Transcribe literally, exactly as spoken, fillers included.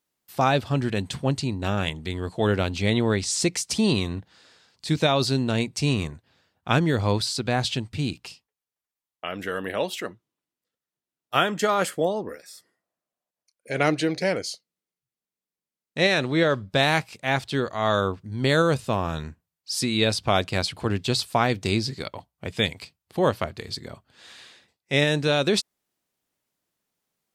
five hundred twenty-nine, being recorded on January sixteenth, two thousand nineteen. I'm your host, Sebastian Peak. I'm Jeremy Hellstrom. I'm Josh Walrath. And I'm Jim Tanis. And we are back after our marathon C E S podcast recorded just five days ago, I think. Four or five days ago. And uh, there's